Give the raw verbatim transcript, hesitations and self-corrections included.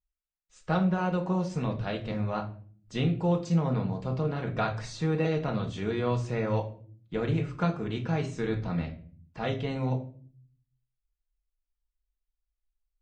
スタンダードコースの体験は、人工知能の元となる学習データの重要性を、より深く理解するため、体験を